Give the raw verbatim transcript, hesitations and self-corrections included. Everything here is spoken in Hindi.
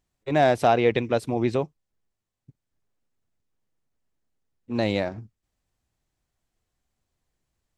है ना, सारी एटीन प्लस मूवीज हो। नहीं है।